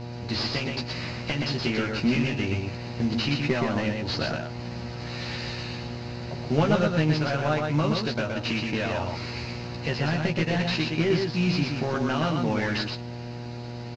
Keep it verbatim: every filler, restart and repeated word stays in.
distinct entity or community, and the T P L enables that. One of the things that I like most about the G P L is I think it actually is easy for non-lawyers